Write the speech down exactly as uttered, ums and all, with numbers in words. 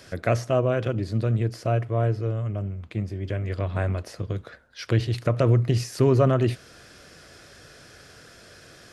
Gastarbeiter, die sind dann hier zeitweise und dann gehen sie wieder in ihre Heimat zurück. Sprich, ich glaube, da wurde nicht so sonderlich